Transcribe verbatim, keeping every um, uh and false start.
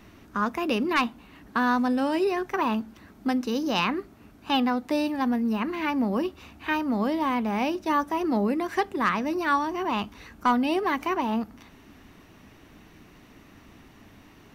Ở cái điểm này à, mình lưu ý với các bạn, mình chỉ giảm hàng đầu tiên là mình giảm hai mũi, hai mũi là để cho cái mũi nó khít lại với nhau á các bạn. Còn nếu mà các bạn